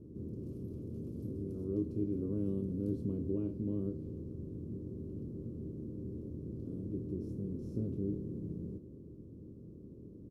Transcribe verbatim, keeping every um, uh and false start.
I'm going to rotate it around, and there's my black mark. I'll get this thing centered.